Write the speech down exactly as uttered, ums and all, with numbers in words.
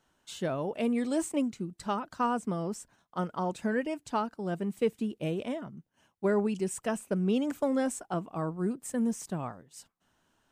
show, and you're listening to Talk Cosmos on Alternative Talk eleven fifty A M, where we discuss the meaningfulness of our roots in the stars.